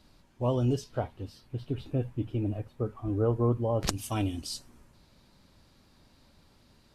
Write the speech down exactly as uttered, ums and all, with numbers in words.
While in this practice, Mister Smith became an expert on railroad laws and finance.